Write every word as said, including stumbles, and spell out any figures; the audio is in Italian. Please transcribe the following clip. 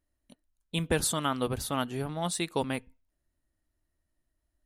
Impersonando personaggi famosi come